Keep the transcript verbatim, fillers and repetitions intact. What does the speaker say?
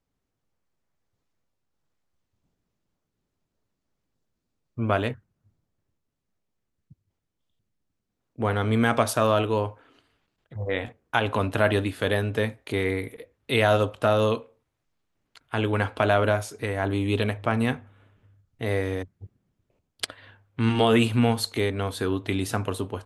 Vale. Bueno, a mí me ha pasado algo eh, al contrario, diferente, que he adoptado algunas palabras eh, al vivir en España, eh, modismos que no se utilizan, por supuesto.